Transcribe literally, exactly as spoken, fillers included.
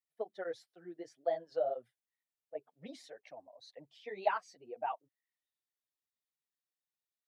filters through this lens of like research almost and curiosity about